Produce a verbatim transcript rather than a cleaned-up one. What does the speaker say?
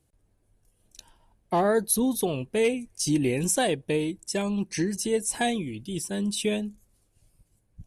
而足总杯及联赛杯将直接参与第三圈。